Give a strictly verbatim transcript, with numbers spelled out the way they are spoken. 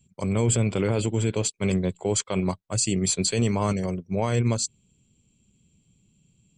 on nõus endale ühesuguseid ostma ning neid koos kandma, asi, mis on senimaani olnud maailmas